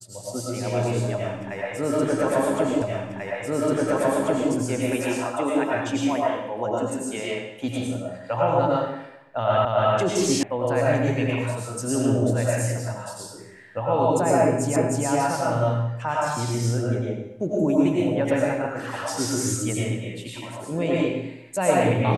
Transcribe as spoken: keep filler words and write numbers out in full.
什么事情，他们是讲哎，这这个教授就不哎，这这个教授就直接非常好，就他一句话也不问，就直接批准了。然后呢，呃，就其都在面对面考试，只是我是在线上考试。然后再加加上呢，他其实也不规定我要在那个考试时间点去考试，因为在美